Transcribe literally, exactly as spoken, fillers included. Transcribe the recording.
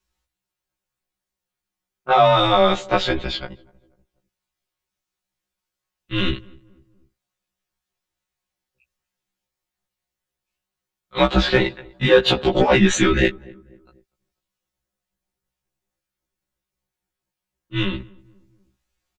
ああ、確かに確かに。うん。まあ確かに。いや、ちょっと怖いですよね。うん。